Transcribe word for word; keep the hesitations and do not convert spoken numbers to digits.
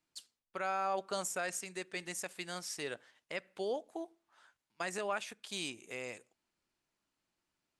para alcançar essa independência financeira. É pouco, mas eu acho que é,